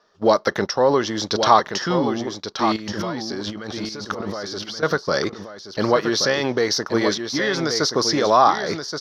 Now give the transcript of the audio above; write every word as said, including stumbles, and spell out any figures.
what the controller is using to talk to using to talk the devices. You mentioned Cisco devices specifically, and what you're saying basically is you're using the Cisco C L I